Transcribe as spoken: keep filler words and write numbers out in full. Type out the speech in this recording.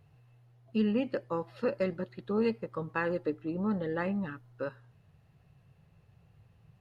Il lead-off è il battitore che compare per primo nel line-up.